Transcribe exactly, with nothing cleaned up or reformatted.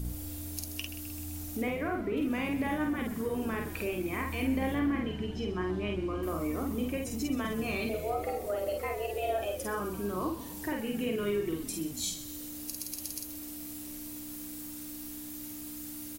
Nairobi, ma en dala maduong' mar Kenya, en dala ma nigi ji mang'eny moloyo nikech ji mang'eny wuok e gwenge ka gibiro e taondno ka gigeno yudo tich.